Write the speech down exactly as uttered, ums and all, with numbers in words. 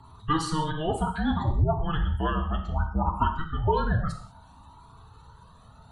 Best-selling author and award-winning environmental report critics and writing